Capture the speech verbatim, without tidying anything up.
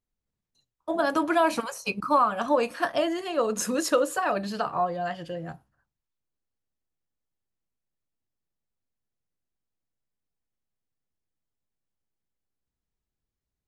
我本来都不知道什么情况，然后我一看，哎，今天有足球赛，我就知道，哦，原来是这样。